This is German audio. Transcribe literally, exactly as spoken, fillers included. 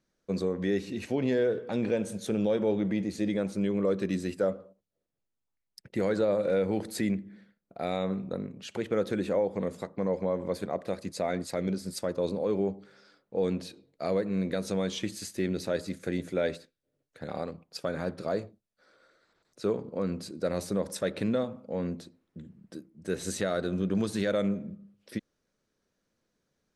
und so. Wir, ich, ich wohne hier angrenzend zu einem Neubaugebiet. Ich sehe die ganzen jungen Leute, die sich da die Häuser äh, hochziehen. Ähm, dann spricht man natürlich auch und dann fragt man auch mal, was für einen Abtrag die zahlen. Die zahlen mindestens zweitausend Euro und arbeiten in einem ganz normalen Schichtsystem. Das heißt, die verdienen vielleicht, keine Ahnung, zweieinhalb, drei. So, und dann hast du noch zwei Kinder und d- das ist ja, du, du musst dich ja dann